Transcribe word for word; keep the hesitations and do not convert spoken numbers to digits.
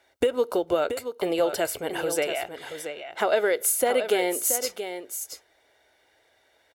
biblical book biblical in the Old Testament, Hosea. Old Testament, Hosea. However, it's set However, against... It's set against